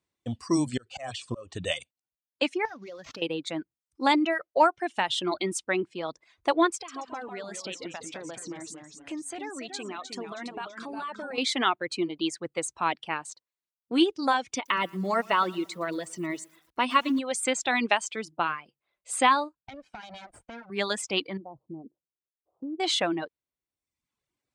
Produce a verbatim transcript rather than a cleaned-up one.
Improve your cash flow today. If you're a real estate agent, lender, or professional in Springfield that wants to help our real estate investor listeners, consider reaching out to learn about collaboration opportunities with this podcast. We'd love to add more value to our listeners by having you assist our investors buy, sell, and finance their real estate investment. See the show notes.